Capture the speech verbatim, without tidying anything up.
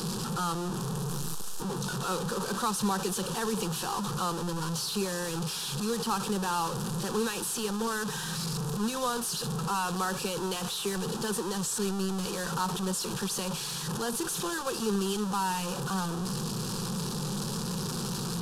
Um, across markets, like everything fell um, in the last year. And you were talking about that we might see a more nuanced uh, market next year, but it doesn't necessarily mean that you're optimistic per se. Let's explore what you mean by um,